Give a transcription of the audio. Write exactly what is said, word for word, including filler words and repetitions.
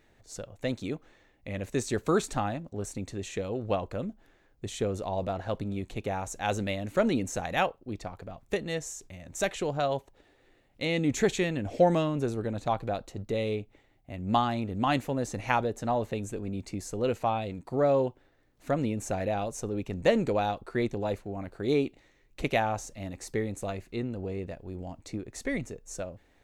So thank you. And if this is your first time listening to the show, welcome. The show is all about helping you kick ass as a man from the inside out. We talk about fitness and sexual health and nutrition and hormones, as we're going to talk about today, and mind and mindfulness and habits and all the things that we need to solidify and grow from the inside out so that we can then go out, create the life we want to create, kick ass, and experience life in the way that we want to experience it. So